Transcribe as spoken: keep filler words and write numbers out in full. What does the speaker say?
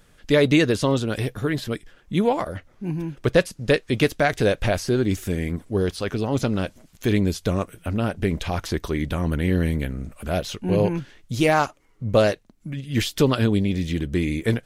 The idea that as long as I'm not hurting somebody, you are. Mm-hmm. But that's that. It gets back to that passivity thing where it's like, as long as I'm not fitting this, dom- I'm not being toxically domineering and that's, mm-hmm. well, yeah, but you're still not who we needed you to be. And